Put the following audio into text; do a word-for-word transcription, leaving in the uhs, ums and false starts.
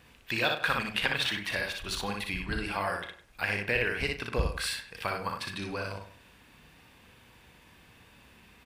The upcoming chemistry test was going to be really hard. I had better hit the books if I want to do well.